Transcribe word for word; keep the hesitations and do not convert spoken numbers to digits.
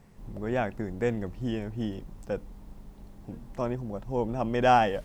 ผมก็อยากตื่นเต้นกับพี่นะพี่แต่ตอนนี้ผมขอโทษผมทำไม่ได้อะ